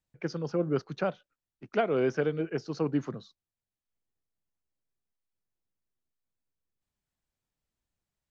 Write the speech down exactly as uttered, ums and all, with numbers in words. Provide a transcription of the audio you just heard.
que eso no se volvió a escuchar. Y claro, debe ser en estos audífonos.